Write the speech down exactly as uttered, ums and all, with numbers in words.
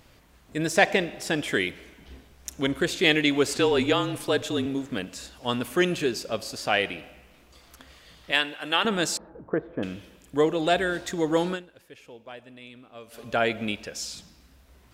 In the second century, when Christianity was still a young fledgling movement on the fringes of society, an anonymous Christian wrote a letter to a Roman official by the name of Diognetus.